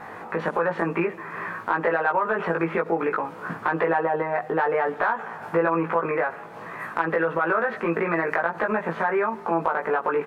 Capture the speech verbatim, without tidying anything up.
que se puede sentir ante la labor del servicio público, ante la, le la lealtad de la uniformidad, ante los valores que imprimen el carácter necesario como para que la policía